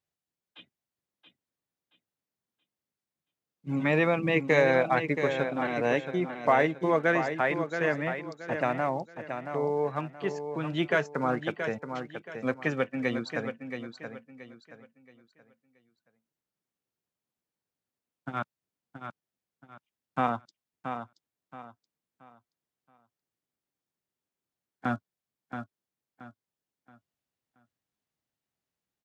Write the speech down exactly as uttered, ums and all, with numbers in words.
मेरे मन में एक मेरे मन में आखिरी एक क्वेश्चन आ आखिरी रहा है कि क्वेश्चन आ रहा है फ़ाइल को कि अगर फ़ाइल स्थायी को रूप से अगर हमें स्थायी रूप से हमें हटाना हो, हटाना हो, तो हम किस तो हम कुंजी का किस इस्तेमाल कुंजी का करते हैं? इस्तेमाल करते हैं? मतलब किस बटन का मतलब यूज़ किस करेंगे? बटन का यूज़ करें? हाँ, हाँ, हाँ, हाँ, हाँ, हाँ, हाँ, हाँ, हाँ, हाँ, हाँ, हाँ, हाँ।